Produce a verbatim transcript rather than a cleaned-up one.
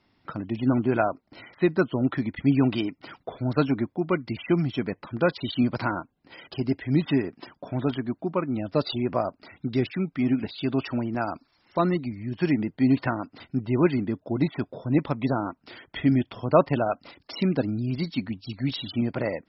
看了对局能对了，谁的总区的平民用给空杀这个古巴的小米就被他们的起新不谈，看的平民是空杀这个古巴的年早起吧，也兄比如的许多成为呢。把那个宇宙里面比如他，地位里面国力是可能跑比上，平民拖到他了，听到你的几个几个起新不来。